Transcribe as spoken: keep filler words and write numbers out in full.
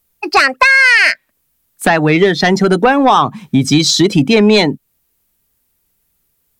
长大。在微热山丘的官网以及实体店面